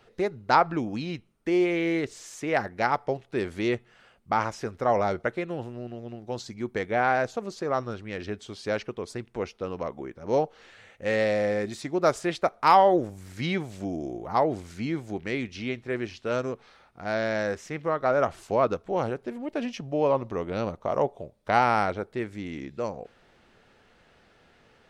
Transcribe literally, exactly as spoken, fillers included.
T W I T C H ponto T V barra Central Lab. Para quem não, não, não conseguiu pegar, é só você ir lá nas minhas redes sociais que eu tô sempre postando o bagulho, tá bom? É, de segunda a sexta, ao vivo, ao vivo, meio-dia, entrevistando é, sempre uma galera foda. Porra, já teve muita gente boa lá no programa. Carol Conká, já teve... Não,